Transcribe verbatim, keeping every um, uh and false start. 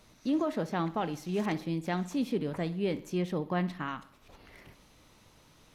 英国首相鲍里斯·约翰逊将继续留在医院接受观察。